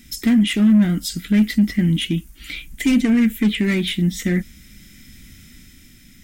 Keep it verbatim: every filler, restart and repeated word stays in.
substantial amounts of latent energy. Clear the refrigeration circuit